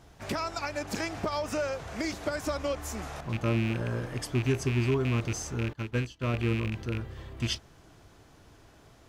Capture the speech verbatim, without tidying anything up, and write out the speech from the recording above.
Kann eine Trinkpause nicht besser nutzen. Und dann äh, explodiert sowieso immer das äh, Karl-Benz-Stadion und äh, die